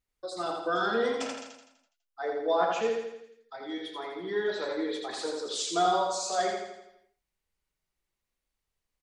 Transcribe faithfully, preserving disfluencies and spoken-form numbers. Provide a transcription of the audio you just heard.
It's not burning. I watch it. I use my ears. I use my sense of smell, sight.